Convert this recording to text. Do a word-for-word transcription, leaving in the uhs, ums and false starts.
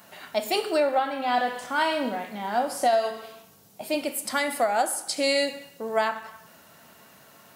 I think we're running out of time right now, so I think it's time for us to wrap